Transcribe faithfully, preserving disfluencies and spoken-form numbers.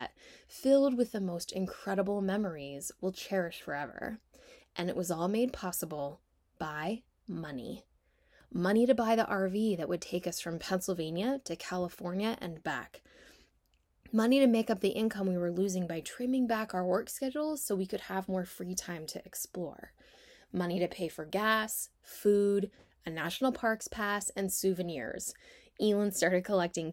filled with the most incredible memories we'll cherish forever. And it was all made possible by money. Money to buy the R V that would take us from Pennsylvania to California and back. Money to make up the income we were losing by trimming back our work schedules so we could have more free time to explore. Money to pay for gas, food, a national parks pass, and souvenirs. Elin started collecting